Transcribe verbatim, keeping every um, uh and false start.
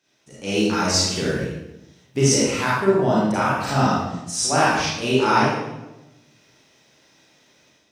A I security. Visit HackerOne dot com slash A I